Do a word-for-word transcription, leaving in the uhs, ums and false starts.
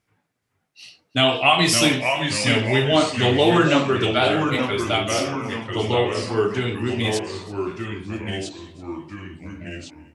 Now, obviously, no, obviously, you know, we want the lower number the better because that's the lower. We're doing group needs. We're doing group needs. We're doing group needs.